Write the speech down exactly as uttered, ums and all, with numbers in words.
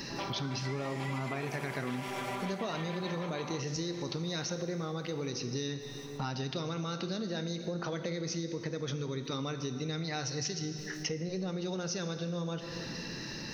ওর সঙ্গে বিশেষ করে মা বাইরে থাকার কারণে। দেখো আমিও কিন্তু যখন বাড়িতে এসেছি প্রথমেই আসার পরে মা আমাকে বলেছে যে যেহেতু আমার মা তো জানে যে আমি কোন খাবারটাকে বেশি খেতে পছন্দ করি, তো আমার যেদিন আমি এসেছি সেই দিন কিন্তু আমি যখন আসি আমার জন্য আমার